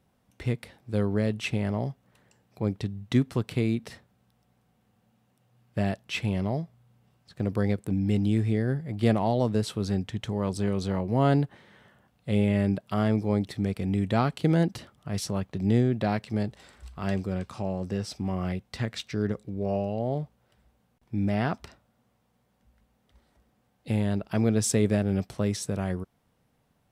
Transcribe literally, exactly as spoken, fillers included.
pick the red channel. I'm going to duplicate that channel. It's going to bring up the menu here. Again, all of this was in tutorial zero zero one. And I'm going to make a new document. I selected new document. I'm going to call this my textured wall map. And I'm going to save that in a place that I